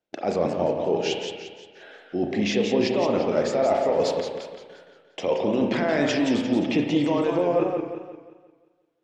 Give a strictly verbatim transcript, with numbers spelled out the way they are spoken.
از آنها کشت. او پیش وجدان خودش سرافراز بود. تا کنون پنج روز بود که دیوانه‌وار